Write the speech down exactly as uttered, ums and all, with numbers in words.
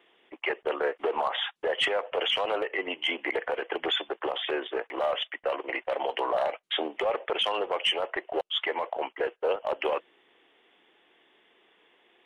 etichetele de masă. De aceea, persoanele eligibile care trebuie să deplaseze la Spitalul Militar Modular sunt doar persoanele vaccinate cu schema completă a doua